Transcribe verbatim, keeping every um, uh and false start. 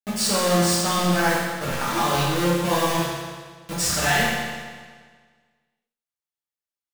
met zo'n standaard verhaal hierop beschrijf.